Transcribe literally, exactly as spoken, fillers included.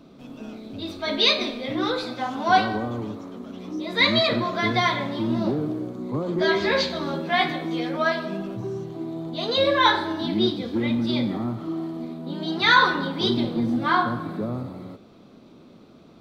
И с победой вернулся домой. Я за мир благодарен ему. Скажу, что мой прадед герой. Я ни разу не видел прадеда, и меня он не видел, не знал.